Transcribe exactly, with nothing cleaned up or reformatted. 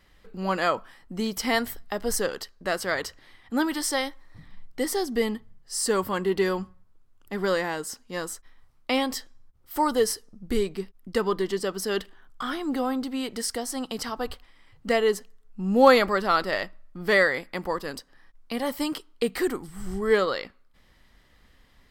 one oh. The tenth episode. That's right. And let me just say, this has been so fun to do. It really has, yes. And for this big double digits episode, I'm going to be discussing a topic that is muy importante. Very important. And I think it could really,